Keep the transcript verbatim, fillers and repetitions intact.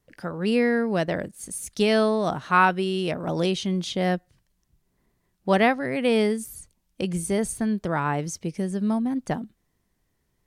a career, whether it's a skill, a hobby, a relationship, whatever it is, exists and thrives because of momentum.